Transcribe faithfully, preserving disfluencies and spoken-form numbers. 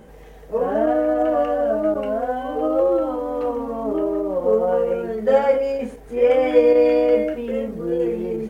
Ой, да ли степи были